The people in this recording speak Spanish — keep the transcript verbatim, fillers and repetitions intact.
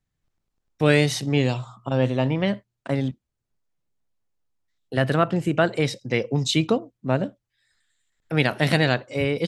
Pues mira, a ver, el anime, el- la trama principal es de un chico, ¿vale? Mira, en general, eh,